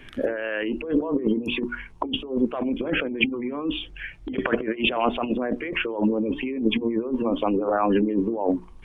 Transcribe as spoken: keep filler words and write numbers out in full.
Uh, e depois logo, no início, começou a lutar muito bem, foi em dois mil e onze, e a partir daí já lançámos um E P, que foi logo no ano a seguir, em dois mil e doze, lançámos agora há uns meses o álbum.